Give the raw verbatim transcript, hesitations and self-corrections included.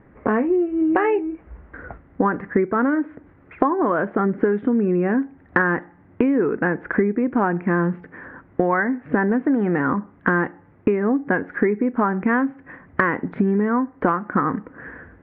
Bye. Bye. Want to creep on us? Follow us on social media at Ew, That's Creepy Podcast, or send us an email at Ew, That's Creepy Podcast at gmail dot com.